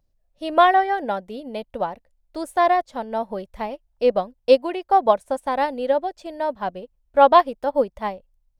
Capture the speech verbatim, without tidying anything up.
ହିମାଳୟ ନଦୀ ନେଟୱାର୍କ ତୁଷାରାଚ୍ଛନ୍ନ ହୋଇଥାଏ ଏବଂ ଏଗୁଡ଼ିକ ବର୍ଷସାରା ନିରବଚ୍ଛିନ୍ନ ଭାବେ ପ୍ରବାହିତ ହୋଇଥାଏ ।